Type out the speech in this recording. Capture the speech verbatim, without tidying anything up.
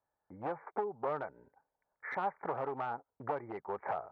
यस्तो वर्णन शास्त्रहरूमा गरिएको छ।